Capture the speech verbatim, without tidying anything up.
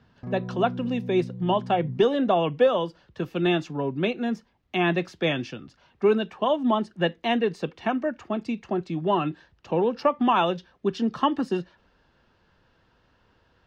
that collectively face multi-billion dollar bills to finance road maintenance and expansions. During the twelve months that ended September twenty twenty-one, total truck mileage, which encompasses